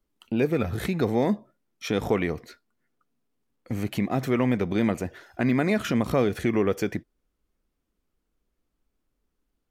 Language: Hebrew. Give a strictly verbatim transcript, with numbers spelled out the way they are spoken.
ה-level הכי גבוה שיכול להיות. וכמעט ולא מדברים על זה. אני מניח שמחר יתחילו לצאת